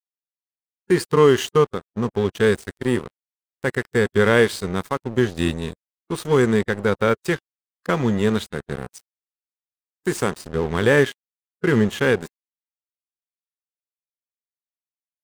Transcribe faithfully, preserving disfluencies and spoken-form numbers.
Ты строишь что-то, но получается криво, так как ты опираешься на факт-убеждения, усвоенные когда-то от тех, кому не на что опираться. Ты сам себя умаляешь, преуменьшая